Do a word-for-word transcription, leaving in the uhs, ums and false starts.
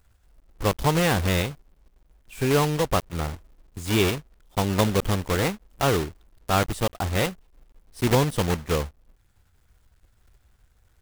প্ৰথমে আহে শ্ৰীৰংগপাটনা, যিয়ে সংগম গঠন কৰে, আৰু তাৰ পিছত আহে শিৱনসমুদ্ৰ।